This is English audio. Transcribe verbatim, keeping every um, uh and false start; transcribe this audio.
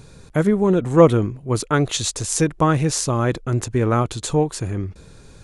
Everyone at Rodham was anxious to sit by his side and to be allowed to talk to him.